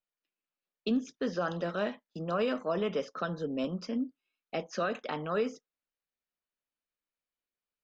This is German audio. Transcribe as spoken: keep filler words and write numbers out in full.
Insbesondere die neue Rolle des Konsumenten erzeugt ein neues